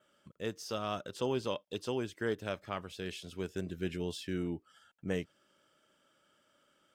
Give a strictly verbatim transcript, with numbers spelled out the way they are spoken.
It's uh, it's always it's always great to have conversations with individuals who make